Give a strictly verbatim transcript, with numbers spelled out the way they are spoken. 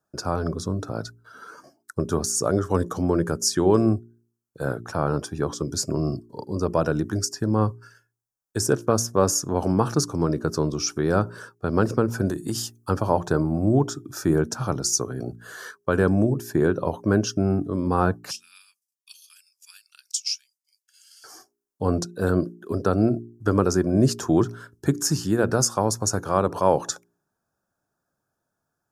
mentalen Gesundheit. Und du hast es angesprochen, die Kommunikation, äh, klar, natürlich auch so ein bisschen un, unser beider Lieblingsthema, ist etwas, was, warum macht es Kommunikation so schwer? Weil manchmal, finde ich, einfach auch der Mut fehlt, Tacheles zu reden. Weil der Mut fehlt, auch Menschen mal klar Wein einzuschenken. Und, ähm, und dann, wenn man das eben nicht tut, pickt sich jeder das raus, was er gerade braucht.